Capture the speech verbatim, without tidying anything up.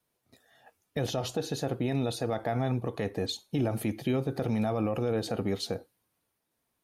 Els hostes se servien la seva carn en broquetes, i l'amfitrió determinava l'ordre de servir-se.